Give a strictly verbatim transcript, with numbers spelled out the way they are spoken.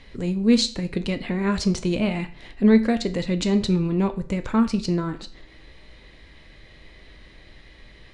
They wished they could get her out into the air, and regretted that her gentlemen were not with their party tonight.